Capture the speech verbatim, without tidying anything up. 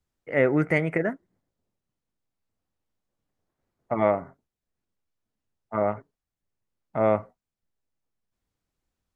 آه، قول تاني كده. اه. اه. اه.